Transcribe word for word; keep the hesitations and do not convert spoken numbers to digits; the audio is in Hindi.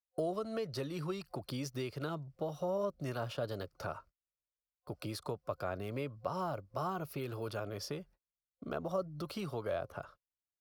ओवन में जली हुई कुकीज़ देखना बहुत निराशाजनक था। कुकीज़ को पकाने में बार बार फ़ेल हो जाने से मैं बहुत दुखी हो गया था।